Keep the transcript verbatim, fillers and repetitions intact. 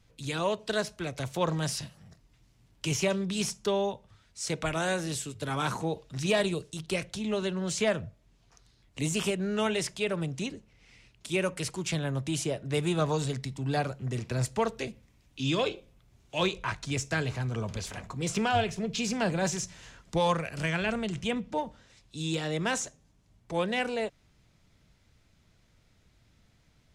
y a otras plataformas que se han visto separadas de su trabajo diario y que aquí lo denunciaron. Les dije, no les quiero mentir, quiero que escuchen la noticia de viva voz del titular del transporte y hoy, hoy aquí está Alejandro López Franco. Mi estimado Alex, muchísimas gracias por regalarme el tiempo y además ponerle